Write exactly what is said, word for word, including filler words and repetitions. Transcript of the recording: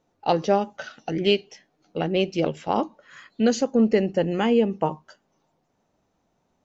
El joc, el llit, la nit i el foc no s'acontenten mai amb poc.